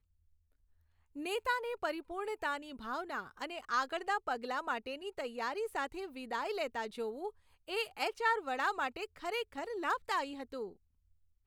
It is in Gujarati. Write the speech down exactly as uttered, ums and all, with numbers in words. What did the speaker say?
નેતાને પરિપૂર્ણતાની ભાવના અને આગળના પગલા માટેની તૈયારી સાથે વિદાય લેતા જોવું, એ એચ.આર. વડા માટે ખરેખર લાભદાયી હતું.